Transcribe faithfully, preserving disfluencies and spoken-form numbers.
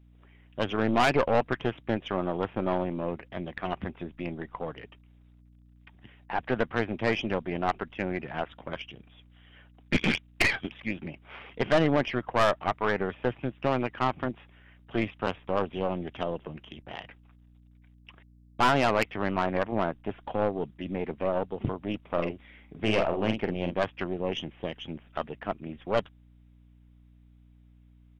As a reminder, all participants are on a listen-only mode and the conference is being recorded. After the presentation, there will be an opportunity to ask questions. Excuse me. If anyone should require operator assistance during the conference, please press star zero on your telephone keypad. Finally, I'd like to remind everyone that this call will be made available for replay via a link in the Investor Relations section of the company's website.